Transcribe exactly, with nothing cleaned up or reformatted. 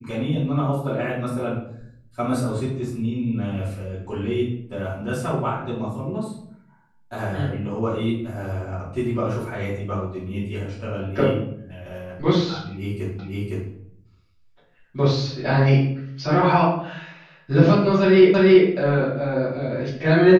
امكانيه ان انا افضل قاعد مثلا خمس او ست سنين آه، في كليه آه، هندسه، وبعد ما اخلص آه مم. اللي هو ايه آه ابتدي بقى اشوف حياتي بقى ودنيتي، هشتغل ايه، طب آه بص اعمل ايه كده ايه كده. بص يعني بصراحة لفت نظري آه، آه، آه، الكلام اللي